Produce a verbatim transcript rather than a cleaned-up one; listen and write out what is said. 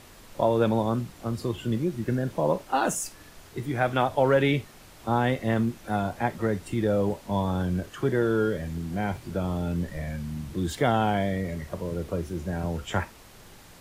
follow them along on social media. You can then follow us if you have not already. I am uh, at Greg Tito on Twitter and Mastodon and Blue Sky and a couple other places now. We're trying